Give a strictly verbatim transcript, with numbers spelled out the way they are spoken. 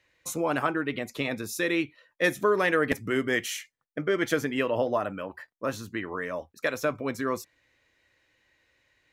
one hundred against Kansas City. It's Verlander against Bubic, and Bubic doesn't yield a whole lot of milk. Let's just be real. He's got a seven point oh.